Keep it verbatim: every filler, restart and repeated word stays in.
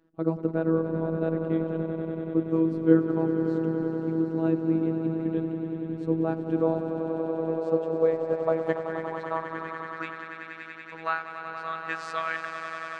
I got the better of him on that occasion. With those fair comments, he was lively and impudent, and so laughed it off in such a way that my victory was not really complete. The laugh was on his side.